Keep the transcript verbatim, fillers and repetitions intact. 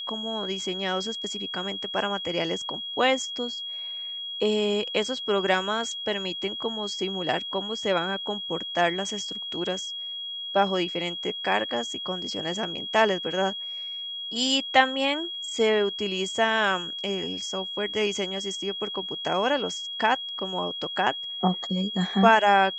como diseñados específicamente para materiales compuestos. Eh, esos programas permiten como simular cómo se van a comportar las estructuras bajo diferentes cargas y condiciones ambientales, ¿verdad? Y también se utiliza mm, el software de diseño asistido por computadora, los C A D, como AutoCAD, Ok, ajá. para